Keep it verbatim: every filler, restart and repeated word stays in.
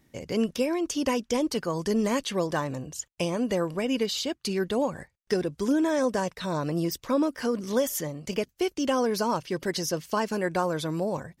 and guaranteed identical to natural diamonds. And they're ready to ship to your door. Go to Blue Nile dot com and use promo code LISTEN to get fifty dollars off your purchase of five hundred dollars or more.